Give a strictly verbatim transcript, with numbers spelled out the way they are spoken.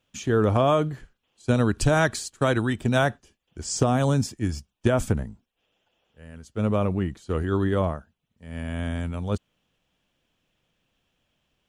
shared a hug, sent her a text, tried to reconnect. The silence is deafening. And it's been about a week, so here we are. And unless